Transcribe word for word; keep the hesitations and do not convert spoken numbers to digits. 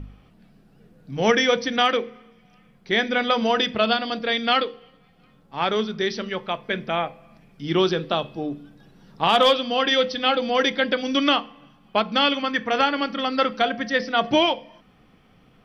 మోడీ వచ్చినాడు, కేంద్రంలో మోడీ ప్రధానమంత్రి అయినాడు. ఆ రోజు దేశం యొక్క అప్పు ఎంత, ఈ రోజు ఎంత అప్పు? ఆ రోజు మోడీ వచ్చినాడు, మోడీ కంటే ముందున్న పద్నాలుగు మంది ప్రధానమంత్రులందరూ కలిపి చేసిన అప్పు